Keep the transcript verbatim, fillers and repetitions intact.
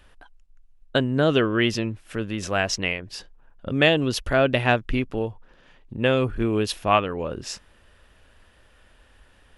Another reason for these last names. A man was proud to have people know who his father was.